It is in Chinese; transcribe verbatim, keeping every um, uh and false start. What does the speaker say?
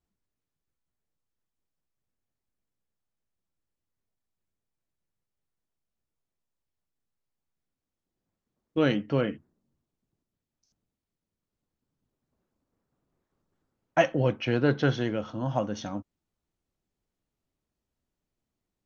对对，哎，我觉得这是一个很好的想法。